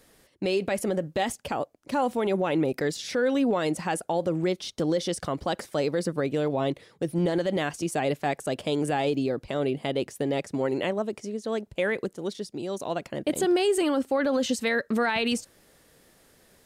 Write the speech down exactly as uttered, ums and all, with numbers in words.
Made by some of the best Cal- California winemakers, Shirley Wines has all the rich, delicious, complex flavors of regular wine with none of the nasty side effects like anxiety or pounding headaches the next morning. I love it because you can still like pair it with delicious meals, all that kind of thing. It's amazing. And with four delicious ver- varieties.